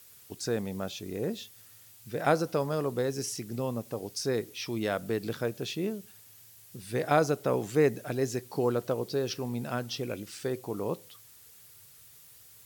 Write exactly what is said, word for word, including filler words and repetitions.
רוצה ממה שיש, ואז אתה אומר לו באיזה סגנון אתה רוצה שהוא יאבד לך את השיר, ואז אתה עובד על איזה קול אתה רוצה, יש לו מנעד של אלפי קולות,